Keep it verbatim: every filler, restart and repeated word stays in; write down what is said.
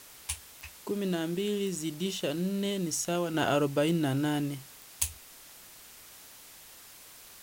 Kumi na mbili zidisha nne ni sawa na arobaini na nane.